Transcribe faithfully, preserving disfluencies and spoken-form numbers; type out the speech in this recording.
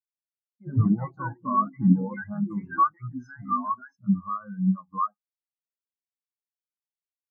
In the water of God, the Lord handles buckets, rocks, and hiring of life.